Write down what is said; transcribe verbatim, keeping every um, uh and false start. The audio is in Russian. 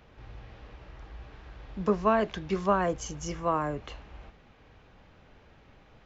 бывает убиваете девают